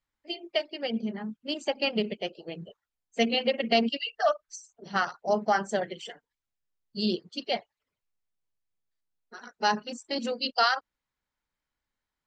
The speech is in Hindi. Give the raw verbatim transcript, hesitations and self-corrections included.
टैक इवेंट है ना, नहीं सेकेंड डे पे टैक इवेंट है, सेकेंड डे पे टैक इवेंट और हाँ और कंसल्टेशन, ये ठीक है। हाँ, बाकी इस पे जो भी काम